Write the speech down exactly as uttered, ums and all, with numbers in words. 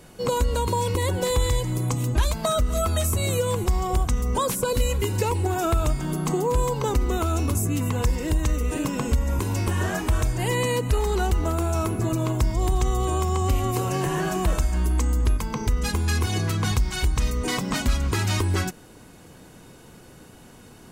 Ngonga monene naina kumisi yongo osali bikamwa oh mama mosila eh etola mankolo